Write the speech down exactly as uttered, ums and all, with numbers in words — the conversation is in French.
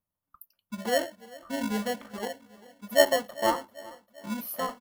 deux rue du Reclos, zéro trois, huit cent